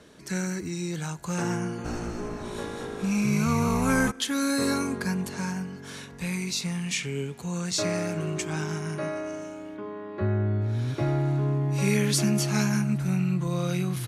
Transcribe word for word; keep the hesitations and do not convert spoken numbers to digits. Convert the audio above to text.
的医疗馆，你偶尔这样感叹，被现实裹挟轮转，一日三餐奔波又